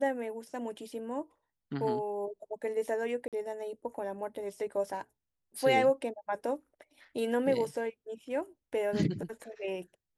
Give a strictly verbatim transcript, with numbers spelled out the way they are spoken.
me gusta muchísimo Ujú. por como que el desarrollo que le dan ahí por con la muerte de Zuko, o sea, fue Sí, algo que me mató y no me sí. gustó al inicio, pero después de